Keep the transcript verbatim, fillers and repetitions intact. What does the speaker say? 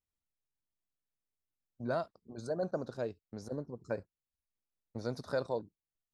لا، مش زي ما انت متخيل، مش زي ما انت متخيل، مش زي ما انت متخيل خالص.